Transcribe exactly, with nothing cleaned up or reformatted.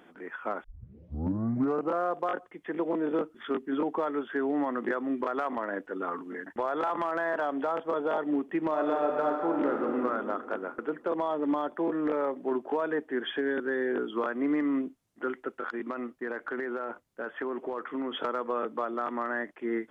دی خاص یو دا بات کې چې لغونه سو پزو کالو سه و مانو بیا مونږ بالا مانه ته لاړو بالا مانه رامداس بازار موتی مالا دا ټول زموږ علاقه ده دلته ما ما ټول بړکواله تیر شوی د ځواني مم دلته تقریبا تیر کړی دا د سیول کوارټرونو سره بالا مانه کې